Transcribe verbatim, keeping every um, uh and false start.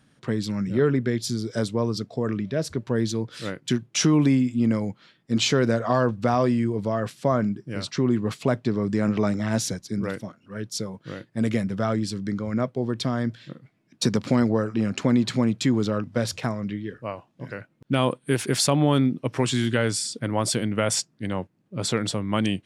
appraisal on a yeah. yearly basis, as well as a quarterly desk appraisal, right. to truly, you know, ensure that our value of our fund yeah. is truly reflective of the underlying assets in right. the fund, right? So, right. and again, the values have been going up over time right. to the point where, you know, twenty twenty-two was our best calendar year. Wow. Okay. Yeah. Now, if, if someone approaches you guys and wants to invest, you know, a certain sum of money,